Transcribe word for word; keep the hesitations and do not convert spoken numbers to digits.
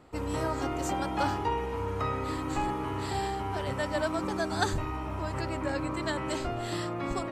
見栄を張ってしまった。我ながらバカだな。追いかけてあげてなんて本